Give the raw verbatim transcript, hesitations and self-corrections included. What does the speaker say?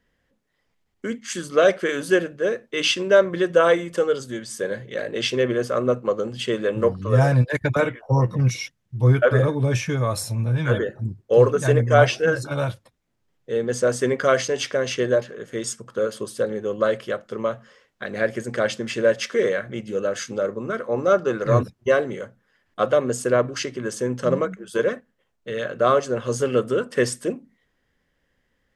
üç yüz like ve üzerinde eşinden bile daha iyi tanırız diyor biz seni. Yani eşine bile anlatmadığın şeylerin noktaları. Yani ne kadar korkunç boyutlara Tabii, ulaşıyor aslında, değil mi? tabii. Orada senin Yani maddi karşına zarar. e, mesela senin karşına çıkan şeyler e, Facebook'ta, sosyal medyada like yaptırma. Yani herkesin karşına bir şeyler çıkıyor ya. Videolar, şunlar bunlar. Onlar da öyle Evet. random gelmiyor. Adam mesela bu şekilde seni tanımak üzere e, daha önceden hazırladığı testin